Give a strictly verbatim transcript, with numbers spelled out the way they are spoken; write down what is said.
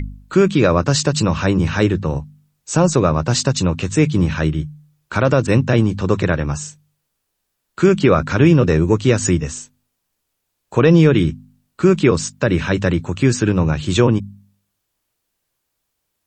空気が私たちの肺に入ると、酸素が私たちの血液に入り、体全体に届けられます。空気は軽いので動きやすいです。これにより、空気を吸ったり吐いたり呼吸するのが非常に